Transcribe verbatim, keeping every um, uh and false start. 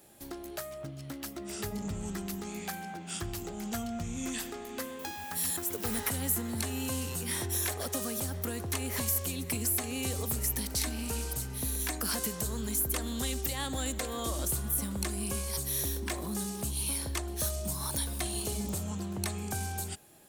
З тобою на край землі готова я пройти, хай скільки сил вистачить. Кохати до нестями, прямо й до сонця ми.